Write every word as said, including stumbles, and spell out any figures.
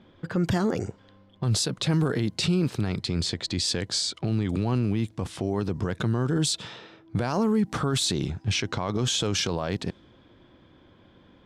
compelling. On September eighteenth, nineteen sixty-six, only one week before the Bricca murders, Valerie Percy, a Chicago socialite